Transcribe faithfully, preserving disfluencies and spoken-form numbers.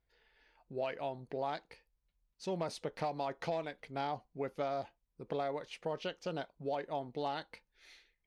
white on black. It's almost become iconic now with uh, the Blair Witch Project, isn't it? White on black.